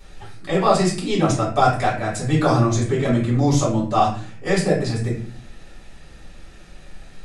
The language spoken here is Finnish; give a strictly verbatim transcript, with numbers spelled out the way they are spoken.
Ei vaan siis kiinnosta pätkääkään, että se vikahan on siis pikemminkin mussa, mutta esteettisesti